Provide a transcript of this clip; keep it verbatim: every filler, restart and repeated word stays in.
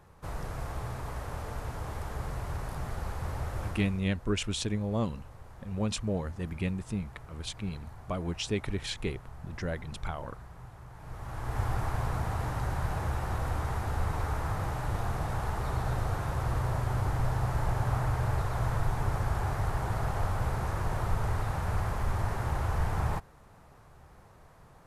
Again, the Empress was sitting alone, and once more they began to think of a scheme by which they could escape the dragon's power.